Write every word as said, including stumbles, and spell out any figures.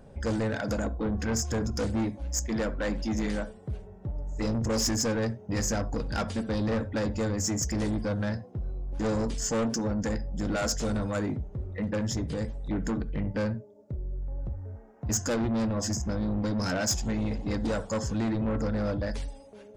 कर लेना। अगर आपको इंटरेस्ट है तो तभी इसके लिए अप्लाई कीजिएगा। सेम प्रोसेसर है, जैसे आपको आपने पहले अप्लाई किया वैसे इसके लिए भी करना है। जो फोर्थ वन है, जो लास्ट वन हमारी इंटर्नशिप है, यूट्यूब इंटर्न, इसका भी मेन ऑफिस नवी मुंबई महाराष्ट्र में ही है। ये भी आपका फुली रिमोट होने वाला है।